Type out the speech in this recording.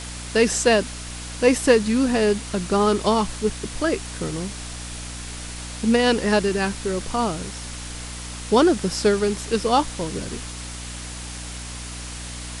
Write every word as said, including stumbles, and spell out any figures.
They said, they said you had uh, gone off with the plate, Colonel. The man added after a pause, one of the servants is off already.